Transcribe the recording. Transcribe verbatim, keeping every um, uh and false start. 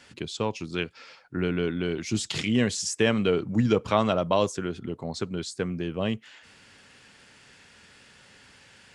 quelque sorte, je veux dire, le, le, le, juste créer un système de, oui, de prendre à la base, c'est le, le concept d'un système des vins,